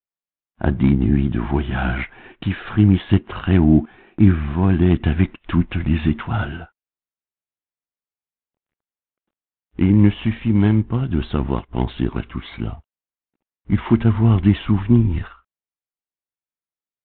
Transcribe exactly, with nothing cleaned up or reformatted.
à des nuits de voyage qui frémissaient très haut et volaient avec toutes les étoiles. Et il ne suffit même pas de savoir penser à tout cela. Il faut avoir des souvenirs.